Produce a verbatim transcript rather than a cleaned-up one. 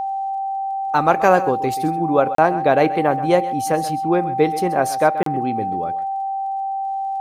Hamarkadako testuinguru hartan garaipen handiak izan zituen beltzen askapen mugimenduak.